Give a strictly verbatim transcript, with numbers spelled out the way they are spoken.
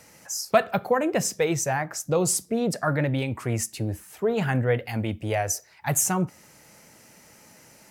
But according to SpaceX, those speeds are going to be increased to three hundred megabits per second at some